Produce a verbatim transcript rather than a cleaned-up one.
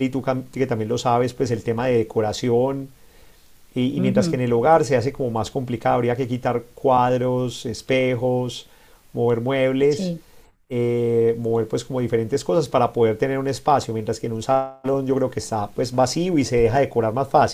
y tú que también lo sabes, pues el tema de decoración, y, y mientras uh-huh. que en el hogar se hace como más complicado, habría que quitar cuadros, espejos, mover muebles, sí. eh, mover pues como diferentes cosas para poder tener un espacio, mientras que en un salón yo creo que está pues vacío y se deja decorar más fácil.